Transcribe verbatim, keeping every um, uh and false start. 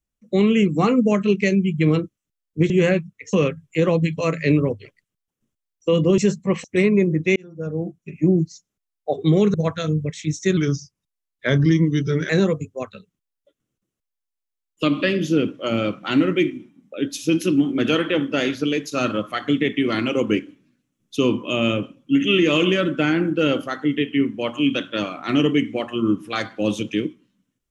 only one bottle can be given, which you have preferred, aerobic or anaerobic. So though she has explained in detail the use of more the bottle, but she still is haggling with an anaerobic bottle. Sometimes uh, uh, anaerobic, it's, since the majority of the isolates are facultative anaerobic, so uh, little earlier than the facultative bottle, that uh, anaerobic bottle will flag positive.